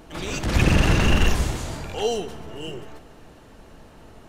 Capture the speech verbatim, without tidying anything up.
Me? Oh, oh.